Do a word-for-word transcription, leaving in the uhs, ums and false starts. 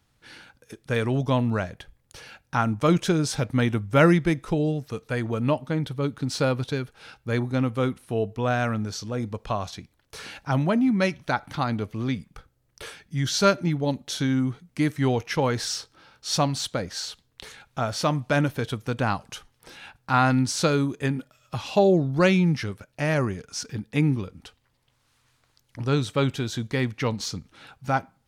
They had all gone red. And voters had made a very big call that they were not going to vote Conservative. They were going to vote for Blair and this Labour Party. And when you make that kind of leap, you certainly want to give your choice some space, uh, some benefit of the doubt. And so in a whole range of areas in England, those voters who gave Johnson that